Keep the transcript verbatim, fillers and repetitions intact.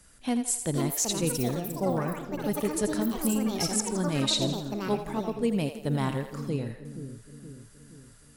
Hence, the next figure, four, with its accompanying explanation, will probably make the matter clear.